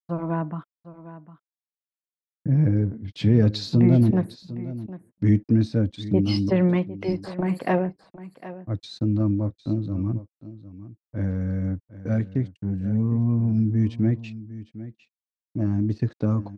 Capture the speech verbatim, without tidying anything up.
Zor galiba. Zor galiba. Eee, şey açısından hani Büyütmesi, büyütmesi, büyütmesi açısından yetiştirmek, büyütmek, evet, evet. açısından baktığın zaman eee, erkek çocuğu büyütmek yani bir tık daha